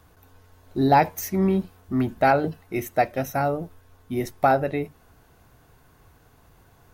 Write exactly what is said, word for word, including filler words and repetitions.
Lakshmi Mittal está casado y es padre.